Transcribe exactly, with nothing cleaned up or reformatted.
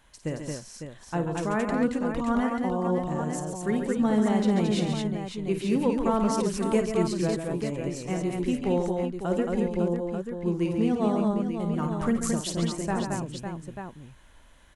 This. I will try to look upon it all as free of my imagination. If you will promise to forget these dreadful days, and if people, other people, will leave me alone and not print such things about me.